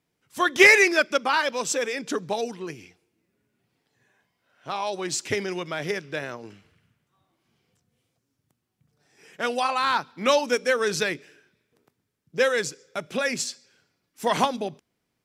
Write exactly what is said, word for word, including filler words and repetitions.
Forgetting that the Bible said, enter boldly. I always came in with my head down. And while I know that there is a, there is a place for humble